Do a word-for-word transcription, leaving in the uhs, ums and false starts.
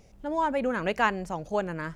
แล้วเมื่อวานไปดูหนังด้วยกันสองคนนะนะ